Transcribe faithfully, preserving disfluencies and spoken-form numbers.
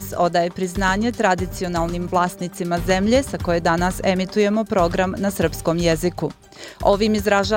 odaje priznanje tradicionalnim vlasnicima zemlje sa koje danas emitujemo program na srpskom jeziku. Ovim izražava